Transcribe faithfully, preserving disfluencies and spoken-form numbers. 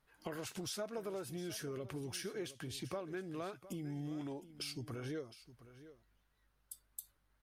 El responsable de la disminució de la producció és principalment la immunosupressió.